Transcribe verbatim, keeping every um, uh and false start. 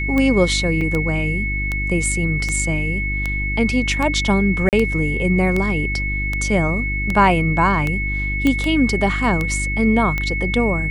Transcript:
"We will show you the way," they seemed to say, and he trudged on bravely in their light, till, by and by, he came to the house and knocked at the door.